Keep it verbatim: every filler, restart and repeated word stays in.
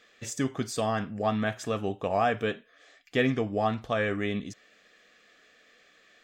They still could sign one max level guy, but getting the one player in is